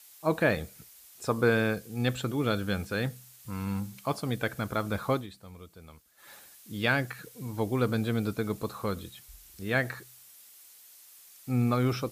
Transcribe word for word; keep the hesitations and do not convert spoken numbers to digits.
Okej, co by nie przedłużać więcej, mm, o co mi tak naprawdę chodzi z tą rutyną? Jak w ogóle będziemy do tego podchodzić? Jak no już od